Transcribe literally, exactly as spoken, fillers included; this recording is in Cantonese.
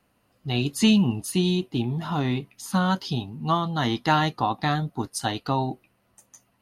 你知唔知點去沙田安麗街嗰間缽仔糕